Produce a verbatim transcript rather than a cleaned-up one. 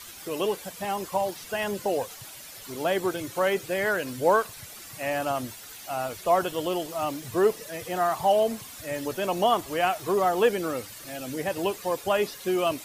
to a little town called Stanthorpe. We labored and prayed there and worked, and um, uh, started a little um, group in our home. And within a month, we outgrew our living room, and um, we had to look for a place to um,